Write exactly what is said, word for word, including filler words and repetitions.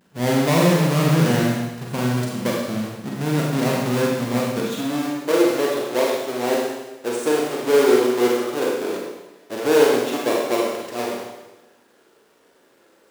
Now, Lana on the other end to find Mister Buxton, it may not be out of the way to note that she used quite as much of Washington life as Senator Blair would give her credit for, and more than she thought proper to tell her.